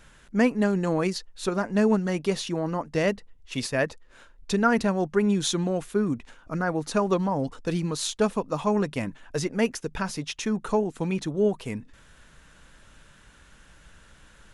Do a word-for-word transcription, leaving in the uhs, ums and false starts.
"Make no noise, so that no one may guess you are not dead," she said. "Tonight I will bring you some more food, and I will tell the mole that he must stuff up the hole again, as it makes the passage too cold for me to walk in."